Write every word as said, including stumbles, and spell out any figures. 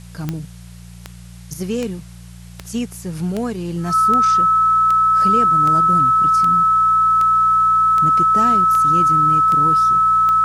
Кому? Зверю, птице в море или на суше хлеба на ладони протяну. Напитают съеденные крохи